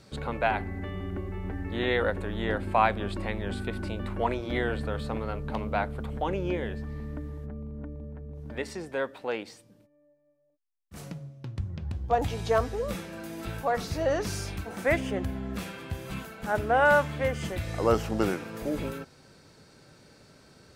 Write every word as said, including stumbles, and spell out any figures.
Just come back year after year, five years, ten years, fifteen, twenty years. There are some of them coming back for twenty years. This is their place. Bungee jumping, horses, fishing. I love fishing. I love swimming in the pool.